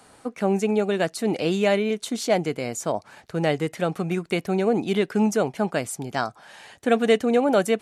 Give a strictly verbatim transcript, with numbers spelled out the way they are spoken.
경쟁력을 갖춘 에이알을 출시한 데 대해서 도널드 트럼프 미국 대통령은 이를 긍정 평가했습니다. 트럼프 대통령은 어제